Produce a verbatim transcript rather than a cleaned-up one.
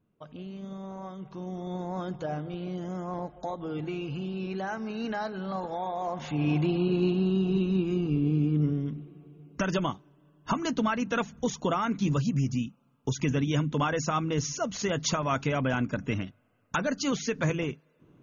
وإن كنت من قبله لمن الغافلين। तर्जमा, हमने तुम्हारी तरफ उस कुरान की वही भेजी, उसके जरिए हम तुम्हारे सामने सबसे अच्छा वाकया बयान करते हैं, अगरचे उससे पहले